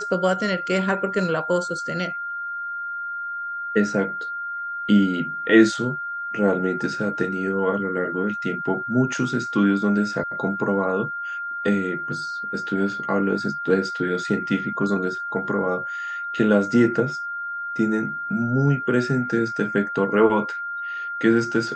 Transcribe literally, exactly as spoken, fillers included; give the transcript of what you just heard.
después voy a tener que dejar porque no la puedo sostener. Exacto. Y eso realmente se ha tenido a lo largo del tiempo muchos estudios donde se ha comprobado, eh, pues estudios, hablo de estu- de estudios científicos donde se ha comprobado que las dietas tienen muy presente este efecto rebote. ¿Qué es este